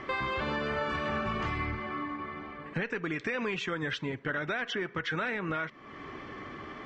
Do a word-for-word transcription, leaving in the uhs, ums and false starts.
Гэта былі тэмы сённяшняй перадачы. Пачынаем наш